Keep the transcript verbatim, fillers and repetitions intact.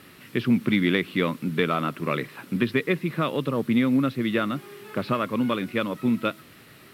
Es un privilegio de la naturaleza. Desde Écija, otra opinión, una sevillana, casada con un valenciano, apunta: